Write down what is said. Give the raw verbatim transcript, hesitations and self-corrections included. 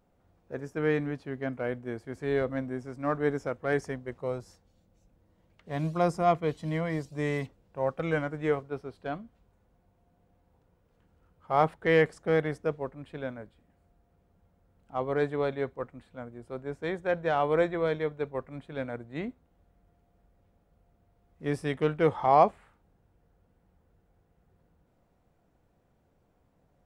That is the way in which you can write this. You see, I mean this is not very surprising, because n plus half h nu is the total energy of the system, half k x square is the potential energy, average value of potential energy. So, this says that the average value of the potential energy is equal to half